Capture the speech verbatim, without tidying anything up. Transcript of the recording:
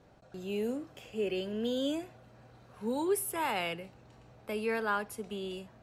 You kidding me? Who said that you're allowed to be